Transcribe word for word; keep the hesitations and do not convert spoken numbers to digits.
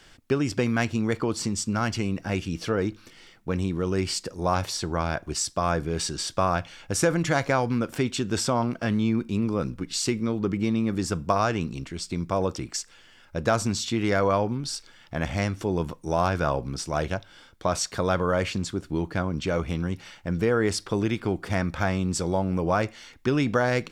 Billy's been making records since nineteen eighty-three, when he released Life's a Riot with Spy versus Spy, a seven-track album that featured the song A New England, which signalled the beginning of his abiding interest in politics. A dozen studio albums and a handful of live albums later, plus collaborations with Wilco and Joe Henry and various political campaigns along the way, Billy Bragg